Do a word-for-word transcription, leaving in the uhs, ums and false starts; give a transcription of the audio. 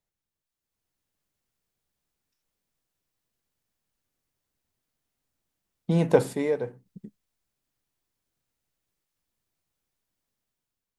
Quinta-feira.